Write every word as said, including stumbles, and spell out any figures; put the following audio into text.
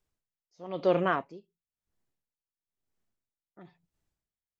Sono tornati? Ah.